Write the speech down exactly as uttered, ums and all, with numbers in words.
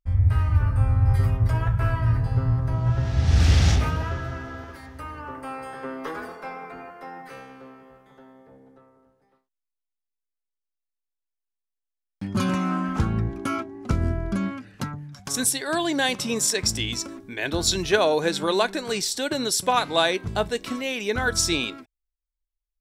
Since the early nineteen sixties, Mendelssohn Joe has reluctantly stood in the spotlight of the Canadian art scene.